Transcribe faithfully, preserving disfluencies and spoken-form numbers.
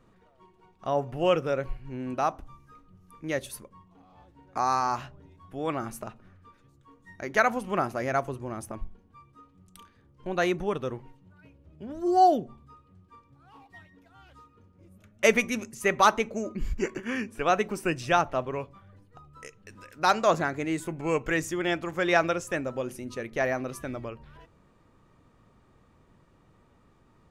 Au, border. Da. Ia ce să fac. Ah, bună asta. Chiar a fost bună asta, chiar a fost bună asta. Unde e borderul? Wow! Efectiv, se bate cu... se bate cu săgeata, bro. Dar îmi dau seama, când e sub presiune, într-un fel e understandable, sincer. Chiar e understandable.